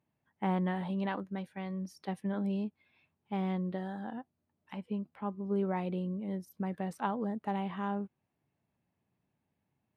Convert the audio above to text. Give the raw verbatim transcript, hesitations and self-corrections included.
and, uh, hanging out with my friends, definitely, and, uh, I think probably writing is my best outlet that I have.